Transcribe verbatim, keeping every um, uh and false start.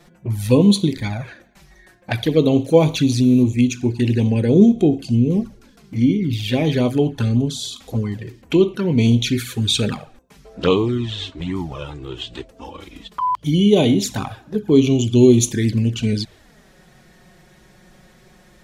Vamos clicar. Aqui eu vou dar um cortezinho no vídeo porque ele demora um pouquinho e já já voltamos com ele totalmente funcional. Dois mil anos depois. E aí está, depois de uns dois, três minutinhos.